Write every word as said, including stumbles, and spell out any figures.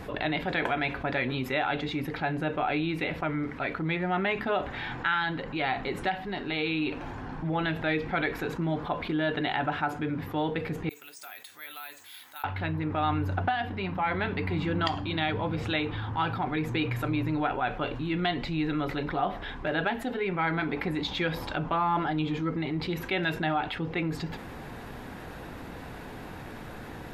And if I don't wear makeup, I don't use it. I just use a cleanser, but I use it if I'm like removing my makeup. And yeah, it's definitely one of those products that's more popular than it ever has been before, because people have started to realise that cleansing balms are better for the environment, because you're not, you know, obviously I can't really speak because I'm using a wet wipe, but you're meant to use a muslin cloth, but they're better for the environment because it's just a balm and you're just rubbing it into your skin. There's no actual things to th